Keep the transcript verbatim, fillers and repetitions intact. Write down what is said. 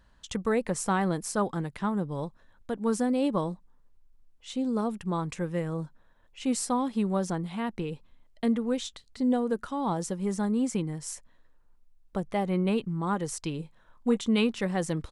to break a silence so unaccountable, but was unable. She loved Montraville. She saw he was unhappy, and wished to know the cause of his uneasiness. But that innate modesty, which nature has implanted